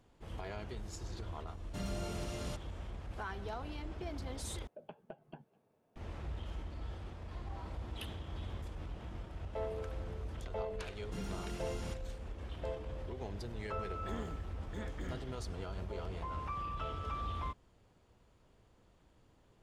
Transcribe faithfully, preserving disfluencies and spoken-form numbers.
把谣言变成事实就好了。把谣言变成事。小桃，我们来约会吧。如果我们真的约会的话，那就没有什么谣言不谣言了。